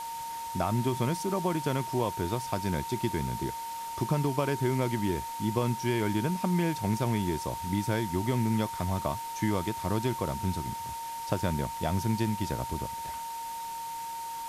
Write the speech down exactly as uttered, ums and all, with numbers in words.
남조선을 쓸어버리자는 구호 앞에서 사진을 찍기도 했는데요. 북한 도발에 대응하기 위해 이번 주에 열리는 한미일 정상회의에서 미사일 요격 능력 강화가 주요하게 다뤄질 거란 분석입니다. 자세한 내용 양승진 기자가 보도합니다.